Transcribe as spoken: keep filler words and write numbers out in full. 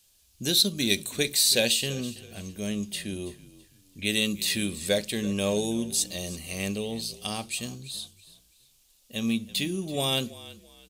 This will be a quick session. I'm going to get into vector nodes and handles options. And we do want